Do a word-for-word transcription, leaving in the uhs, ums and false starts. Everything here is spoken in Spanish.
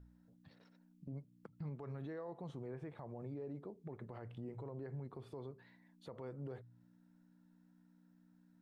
Mm, Pues no he llegado a consumir ese jamón ibérico porque pues aquí en Colombia es muy costoso. O sea, pues no es